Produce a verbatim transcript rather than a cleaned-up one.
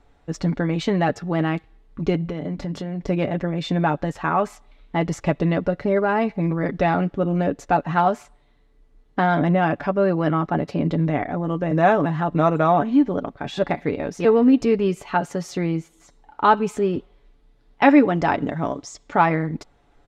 Just information. That's when I did the intention to get information about this house. I just kept a notebook nearby and wrote down little notes about the house. Um, I know I probably went off on a tangent there a little bit. No, I have not at all. I have a little question okay. for you. So yeah. when we do these house histories, obviously everyone died in their homes prior